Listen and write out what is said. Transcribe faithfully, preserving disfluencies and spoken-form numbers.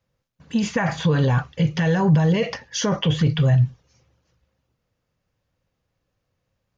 Bi zarzuela eta lau ballet sortu zituen.